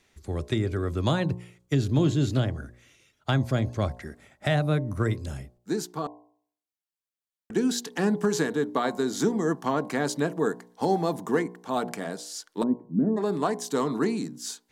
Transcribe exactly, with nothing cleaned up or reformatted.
For Theater of the Mind is Moses Znaimer. I'm Frank Proctor. Have a great night. This podcast produced and presented by the Zoomer Podcast Network, home of great podcasts like Marilyn Lightstone Reads.